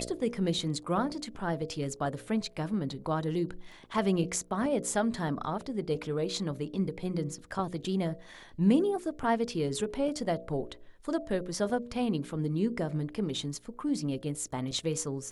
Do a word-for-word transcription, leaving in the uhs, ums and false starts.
Most of the commissions granted to privateers by the French government at Guadeloupe, having expired sometime after the declaration of the independence of Cartagena, many of the privateers repaired to that port for the purpose of obtaining from the new government commissions for cruising against Spanish vessels.